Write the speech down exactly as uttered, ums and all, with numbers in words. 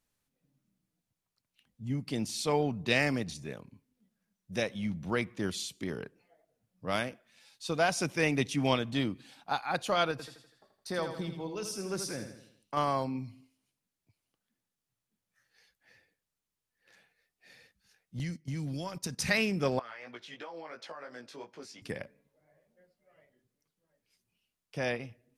you can so damage them that you break their spirit, right? So that's the thing that you want to do. I, I try to t- tell people, listen, listen, um, you you want to tame the lion, but you don't want to turn him into a pussycat. Okay?